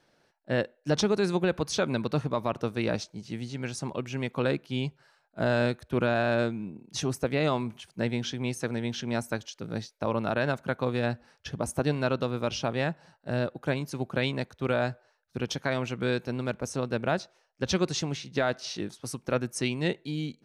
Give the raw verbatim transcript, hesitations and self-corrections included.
Dlaczego to jest w ogóle potrzebne? Bo to chyba warto wyjaśnić. Widzimy, że są olbrzymie kolejki, które się ustawiają w największych miejscach, w największych miastach, czy to Tauron Arena w Krakowie, czy chyba Stadion Narodowy w Warszawie, Ukraińców, Ukrainek, które, które czekają, żeby ten numer PESEL odebrać. Dlaczego to się musi dziać w sposób tradycyjny i